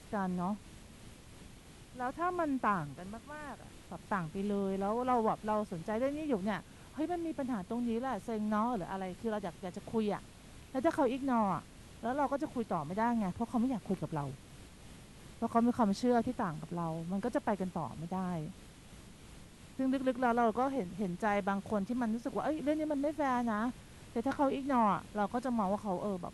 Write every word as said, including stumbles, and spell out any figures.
กันเนาะแล้วถ้ามันต่างกันมากๆอ่ะแบบต่างไปเลยแล้วเราแบบเราสนใจเรื่องนี้อยู่เนี่ยเฮ้ยมันมีปัญหาตรงนี้แหละเซ็งเนาะหรืออะไรคือเราอยากอยากจะคุยอ่ะแล้วถ้าเขาอิกนอร์แล้วเราก็จะคุยต่อไม่ได้ไงเพราะเขาไม่อยากคุยกับเราเพราะเขามีความเชื่อที่ต่างกับเรามันก็จะไปกันต่อไม่ได้ซึ่งลึกๆแล้วเราก็เห็นเห็นใจบางคนที่มันรู้สึกว่าเอ้ยเรื่องนี้มันไม่แฟร์นะแต่ถ้าเขาอิกนอร์เราก็จะมองว่าเขาเออแบบ